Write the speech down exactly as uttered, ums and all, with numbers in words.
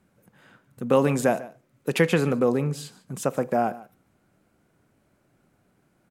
the buildings that, the churches and the buildings and stuff like that.